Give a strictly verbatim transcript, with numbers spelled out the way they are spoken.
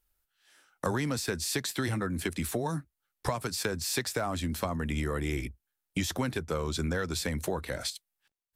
Arima said six thousand three hundred fifty-four, Prophet said six thousand five hundred eighty-eight. You squint at those and they're the same forecast.